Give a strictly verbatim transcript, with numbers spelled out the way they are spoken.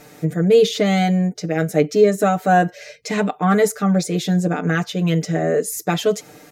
information, to bounce ideas off of, to have honest conversations about matching into specialty.